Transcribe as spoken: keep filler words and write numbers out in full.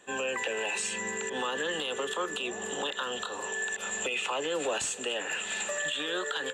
Murderess. Mother never forgave my uncle. My father was there. Jiro can